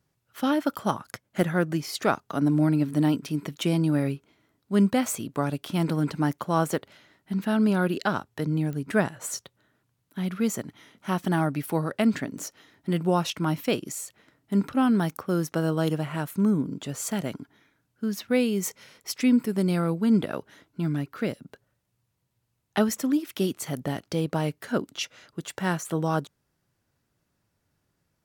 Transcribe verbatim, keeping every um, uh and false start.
Five o'clock had hardly struck on the morning of the nineteenth of January when Bessie brought a candle into my closet and found me already up and nearly dressed. I had risen half an hour before her entrance and had washed my face and put on my clothes by the light of a half-moon just setting, whose rays streamed through the narrow window near my crib. I was to leave Gateshead that day by a coach which passed the lodge